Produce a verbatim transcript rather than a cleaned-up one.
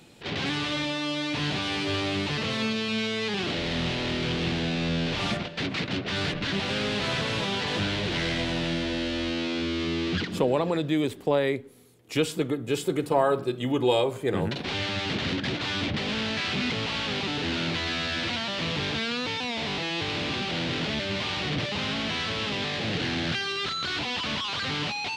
So what I'm going to do is play just the just the guitar that you would love, you know. Mm-hmm.